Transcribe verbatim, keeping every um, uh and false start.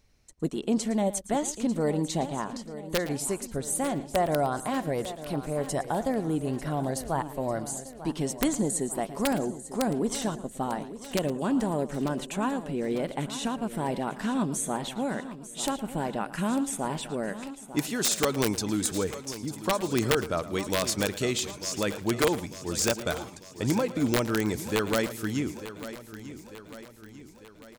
With the Internet's best converting checkout, thirty-six percent better on average compared to other leading commerce platforms. Because businesses that grow, grow with Shopify. Get a one dollar per month trial period at shopify.com slash work. Shopify.com slash work. If you're struggling to lose weight, you've probably heard about weight loss medications like Wegovy or Zepbound, and you might be wondering if they're right for you.